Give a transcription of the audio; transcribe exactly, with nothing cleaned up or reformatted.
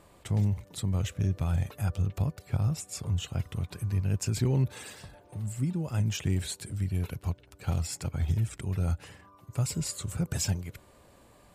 zum Beispiel bei Apple Podcasts und schreib dort in den Rezensionen, wie du einschläfst, wie dir der Podcast dabei hilft oder was es zu verbessern gibt.